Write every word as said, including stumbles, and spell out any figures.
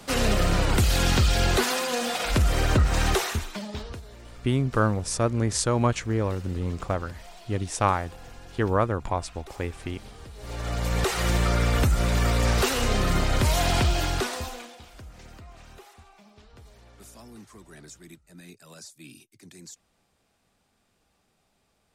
Being burned was suddenly so much realer than being clever, yet he sighed. Here were other possible clay feet. The following program is rated M A L S V. It contains